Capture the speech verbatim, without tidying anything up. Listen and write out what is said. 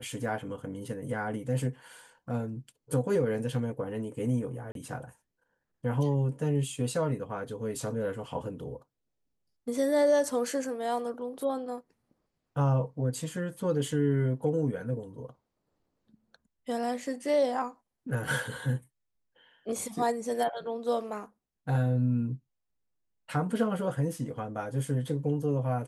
施加什么很明显的压力，但是，嗯，总会有人在上面管着你，给你有压力下来。然后，但是学校里的话就会相对来说好很多。你现在在从事什么样的工作呢？啊，我其实做的是公务员的工作。原来是这样。那你喜欢你现在的工作吗？嗯，谈不上说很喜欢吧，就是这个工作的话，